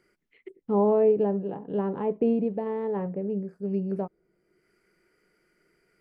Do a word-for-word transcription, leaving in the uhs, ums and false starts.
Thôi làm làm i tê đi ba, làm cái mình mình giỏi.